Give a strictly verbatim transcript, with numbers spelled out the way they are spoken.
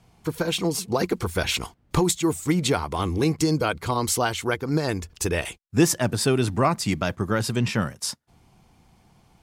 Professionals like a professional. Post your free job on linkedin dot com slash recommend today. This episode is brought to you by Progressive Insurance.